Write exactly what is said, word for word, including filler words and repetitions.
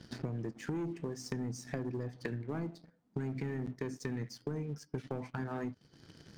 from the tree, twisting its head left and right, blinking and testing its wings before finally